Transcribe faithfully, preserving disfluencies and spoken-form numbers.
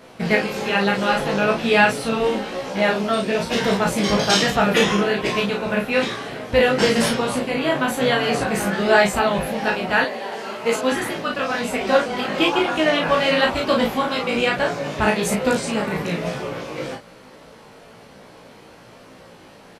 Las nuevas tecnologías son eh, algunos de los puntos más importantes para el futuro del pequeño comercio, pero desde su consejería, más allá de eso, que sin duda es algo fundamental, después de este encuentro con el sector, ¿en qué creen que deben poner el acento de forma inmediata para que el sector siga creciendo?